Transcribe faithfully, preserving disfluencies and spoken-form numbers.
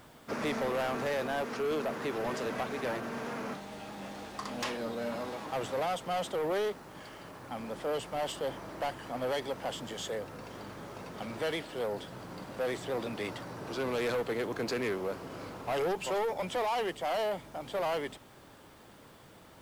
The people around here now prove that people wanted it back again. I was the last master away. I'm the first master back on a regular passenger sail. I'm very thrilled, very thrilled indeed. Presumably you're hoping it will continue? Uh, I hope so, until I retire, until I retire.